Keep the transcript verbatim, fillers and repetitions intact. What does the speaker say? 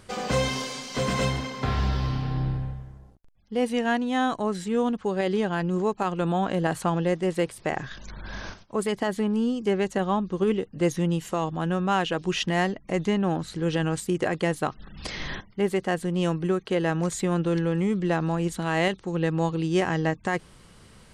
Les Iraniens aux urnes pour élire un nouveau Parlement et l'Assemblée des experts. Aux États-Unis, des vétérans brûlent des uniformes en hommage à Bushnell et dénoncent le génocide à Gaza. Les États-Unis ont bloqué la motion de l'ONU blâmant Israël pour les morts liés à l'attaque